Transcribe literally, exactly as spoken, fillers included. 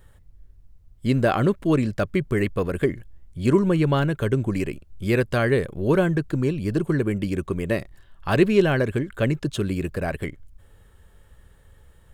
இந்த அணுப்போரில் தப்பிப் பிழைப்பவர்கள் இருள்மயமான கடுங்குளிரை ஏறத்தாழ ஓராண்டுக்கு மேல் எதிர்கொள்ள வேண்டியிருக்கும் என அறிவியலாளர்கள் கணித்துச் சொல்லியிருக்கிறார்கள்.